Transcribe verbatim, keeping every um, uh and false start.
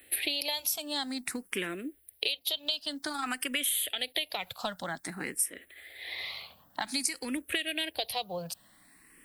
Freelancing এ আমি ঢুকলাম, এর জন্য কিন্তু আমাকে বেশ অনেকটাই কাঠখড় পোড়াতে হয়েছে। আপনি যে অনুপ্রেরণার কথা বলছেন,